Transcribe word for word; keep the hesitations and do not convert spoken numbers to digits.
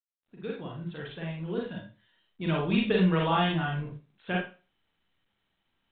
The good ones are saying, listen, you know, we've been relying on set